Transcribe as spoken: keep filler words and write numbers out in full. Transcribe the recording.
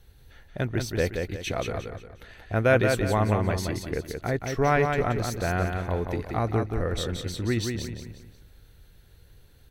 and respect each other. And that is one of my secrets. I try to understand how the other person is reasoning.